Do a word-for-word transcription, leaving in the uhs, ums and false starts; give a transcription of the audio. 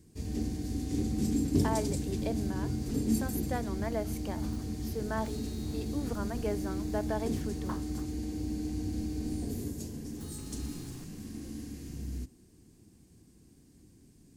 Al et Emma s'installent en Alaska, se marient et ouvrent un magasin d'appareils photo.